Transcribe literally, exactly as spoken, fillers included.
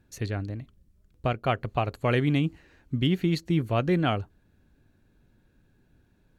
ਸੇ ਜਾਂਦੇ ਨੇ, ਪਰ ਘੱਟ ਭਾਰਤ ਵਾਲੇ ਵੀ ਨਹੀਂ। ਵੀਹ ਫੀਸਦੀ ਵਾਧੇ ਨਾਲ